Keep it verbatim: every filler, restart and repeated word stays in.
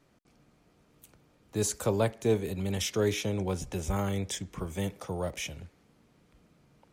This collective administration was designed to prevent corruption.